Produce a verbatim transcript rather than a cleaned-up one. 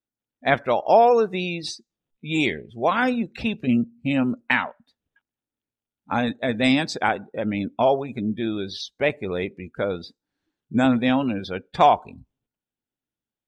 after all of these years? Why are you keeping him out? I, the answer, I, I mean, all we can do is speculate because none of the owners are talking.